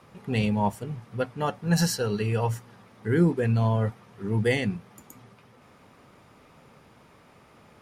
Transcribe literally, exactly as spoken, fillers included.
Nickname often, but not necessarily of Reuben or Ruben.